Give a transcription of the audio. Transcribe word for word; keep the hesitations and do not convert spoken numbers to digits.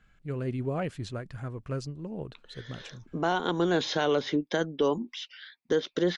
Your lady wife is like to have a pleasant lord, said Matcham. Va amenaçar la ciutat d'Homs després